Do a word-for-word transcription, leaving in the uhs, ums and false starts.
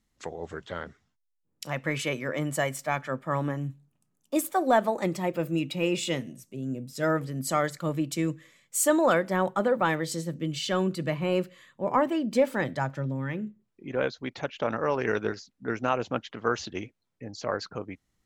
over time. I appreciate your insights, Doctor Perlman. Is the level and type of mutations being observed in SARS-C o V two similar to how other viruses have been shown to behave, or are they different, Doctor Loring? You know, as we touched on earlier, there's there's not as much diversity in SARS-C o V